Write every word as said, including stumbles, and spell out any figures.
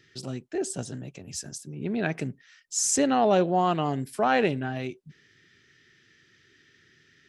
It's like, this doesn't make any sense to me. You mean I can sin all I want on Friday night,